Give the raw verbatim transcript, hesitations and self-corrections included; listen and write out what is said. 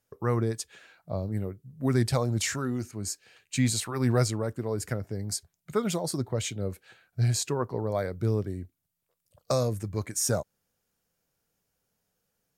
wrote it? Um, you know, were they telling the truth? Was Jesus really resurrected? All these kind of things. But then there's also the question of the historical reliability of the book itself.